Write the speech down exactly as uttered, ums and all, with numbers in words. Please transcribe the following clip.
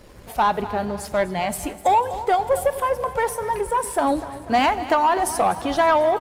a fábrica nos fornece, ou então você faz uma personalização, né? Então, olha só, aqui já é outro